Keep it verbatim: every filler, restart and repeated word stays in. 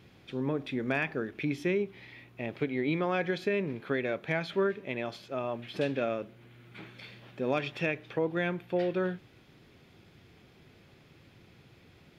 remote to your Mac or your P C, and put your email address in and create a password, and it'll um, send a, the Logitech program folder